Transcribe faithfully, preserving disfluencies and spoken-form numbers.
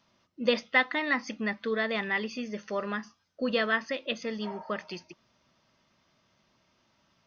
Destaca en la asignatura de Análisis de Formas, cuya base es el dibujo artístico.